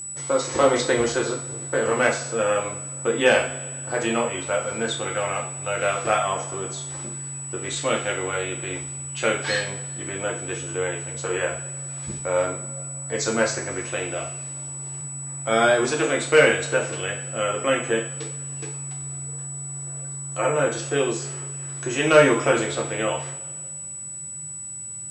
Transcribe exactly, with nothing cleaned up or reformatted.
That's the foam extinguisher's a bit of a mess, um, but yeah, had you not used that, then this would have gone up, no doubt, that afterwards. There'd be smoke everywhere, you'd be choking, you'd be in no condition to do anything, so yeah, um, it's a mess that can be cleaned up. Uh, it was a different experience, definitely. Uh, the blanket, I don't know, it just feels, because you know you're closing something off.